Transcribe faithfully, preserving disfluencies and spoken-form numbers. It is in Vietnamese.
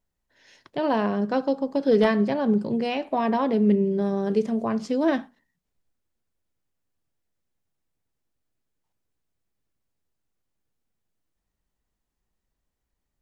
Chắc là có có có, có thời gian chắc là mình cũng ghé qua đó để mình ờ, đi tham quan xíu ha.